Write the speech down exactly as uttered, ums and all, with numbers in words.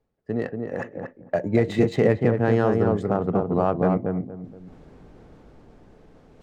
Seni e, e, e, geç, geç erken falan yazdırmışlardır okula abi. Ben, ben